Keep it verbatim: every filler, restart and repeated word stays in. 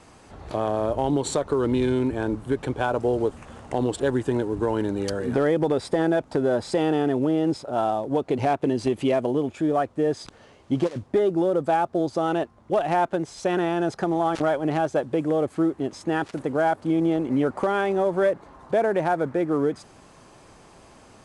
Uh, almost sucker immune and compatible with almost everything that we're growing in the area. They're able to stand up to the Santa Ana winds. Uh, what could happen is if you have a little tree like this, you get a big load of apples on it. What happens? Santa Ana's come along right when it has that big load of fruit and it snaps at the graft union and you're crying over it. Better to have a bigger root